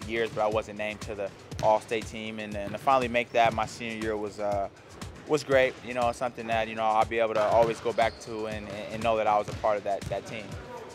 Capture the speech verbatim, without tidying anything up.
years, but I wasn't named to the All-State team, and, and to finally make that my senior year was uh, was great. You know, something that you know I'll be able to always go back to and, and know that I was a part of that that team.